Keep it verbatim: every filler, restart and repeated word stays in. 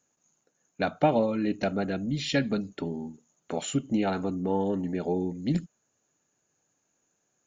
La parole est à Madame Michèle Bonneton, pour soutenir l'amendement numéro mille.